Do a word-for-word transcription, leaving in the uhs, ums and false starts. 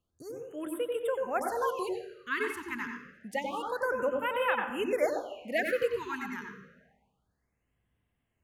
ᱤᱧ ᱯᱩᱨᱥᱤ ᱠᱤᱪᱷᱩ ᱦᱚᱲ ᱥᱟᱞᱟᱜ ᱫᱚᱧ ᱟᱹᱲᱤᱥ ᱟᱠᱟᱱᱟ ᱡᱟᱦᱟᱸᱭ ᱠᱚᱫᱚ ᱫᱳᱠᱟᱱ ᱨᱮᱭᱟᱜ ᱵᱷᱤᱛ ᱨᱮ ᱜᱨᱟᱯᱷᱤᱴᱤ ᱠᱚ ᱚᱞ ᱮᱫᱟ ᱾